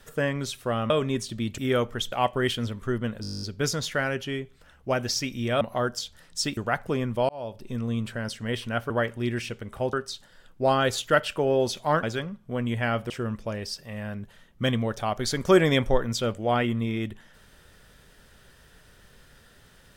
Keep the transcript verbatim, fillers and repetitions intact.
things from, oh, needs to be E O operations improvement as a business strategy, why the C E O, arts, C E O directly involved in lean transformation effort, right leadership and cultures, why stretch goals aren't rising when you have the structure in place, and many more topics, including the importance of why you need